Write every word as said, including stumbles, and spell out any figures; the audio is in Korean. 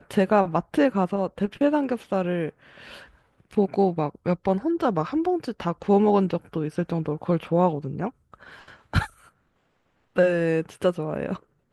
제가 마트에 가서 대패 삼겹살을 보고 막 몇 번 혼자 막 한 봉지 다 구워 먹은 적도 있을 정도로 그걸 좋아하거든요. 네, 진짜 좋아해요.